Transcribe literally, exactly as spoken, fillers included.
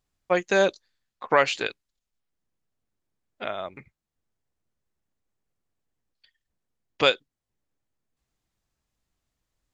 like that. Crushed it. Um, but